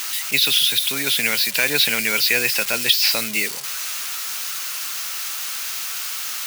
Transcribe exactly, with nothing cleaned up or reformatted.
Hizo sus estudios universitarios en la Universidad Estatal de San Diego.